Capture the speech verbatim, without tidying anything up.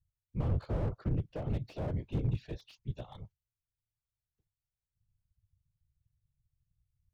Macau kündigte eine Klage gegen die Festspiele an.